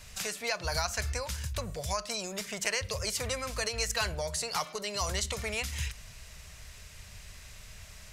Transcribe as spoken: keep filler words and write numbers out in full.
Face भी आप लगा सकते हो। तो बहुत ही यूनिक फीचर है। तो इस वीडियो में हम करेंगे इसका अनबॉक्सिंग, आपको देंगे ऑनेस्ट ओपिनियन